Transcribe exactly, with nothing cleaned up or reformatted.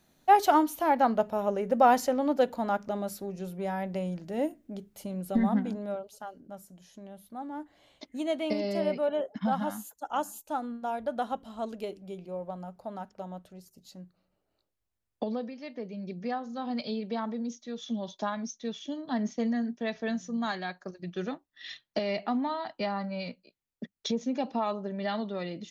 Gerçi Amsterdam da pahalıydı. Barcelona da konaklaması ucuz bir yer değildi gittiğim Hı zaman. hı. Bilmiyorum sen nasıl düşünüyorsun ama yine de İngiltere Ee, böyle hı daha hı. sta- az standarda daha pahalı ge- geliyor bana konaklama turist için. Olabilir dediğin gibi. Biraz daha hani Airbnb mi istiyorsun, hostel mi istiyorsun? Hani senin preferansınla alakalı bir durum. Ee, ama yani kesinlikle pahalıdır. Milano da öyleydi.